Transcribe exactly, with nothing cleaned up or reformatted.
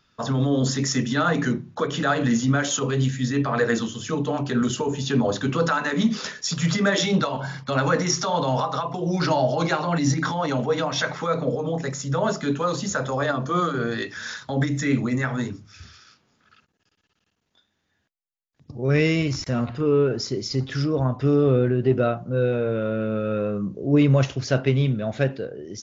À partir du moment où on sait que c'est bien et que, quoi qu'il arrive, les images seraient diffusées par les réseaux sociaux autant qu'elles le soient officiellement. Est-ce que toi, tu as un avis? Si tu t'imagines dans, dans la voie des stands, en drapeau rouge, en regardant les écrans et en voyant à chaque fois qu'on remonte l'accident, est-ce que toi aussi, ça t'aurait un peu euh, embêté ou énervé? Oui, c'est un peu, c'est, c'est toujours un peu euh, le débat. Euh, oui, moi je trouve ça pénible, mais en fait,